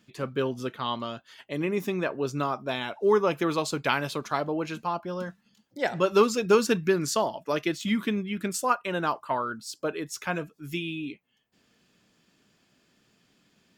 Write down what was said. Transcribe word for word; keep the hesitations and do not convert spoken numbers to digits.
to build Zacama, and anything that was not that, or like there was also Dinosaur Tribal, which is popular. Yeah, but those those had been solved. Like it's you can you can slot in and out cards, but it's kind of the